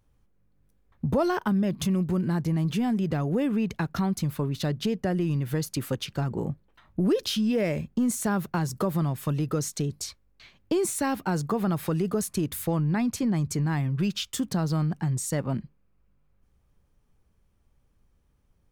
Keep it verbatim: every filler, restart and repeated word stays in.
Bola Ahmed Tinubu na the Nigerian leader wey read accounting for Richard J. Daley University for Chicago. Which year he serve as governor for Lagos State? He serve as governor for Lagos State for nineteen ninety-nine reach two thousand seven.